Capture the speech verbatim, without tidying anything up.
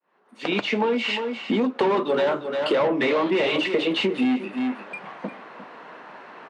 vítimas e o todo, né? Que é o meio ambiente que a gente vive.